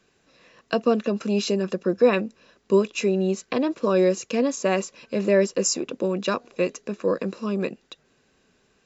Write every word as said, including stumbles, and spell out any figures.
Upon completion of the programme, both trainees and employers can assess if there is a suitable job fit before employment.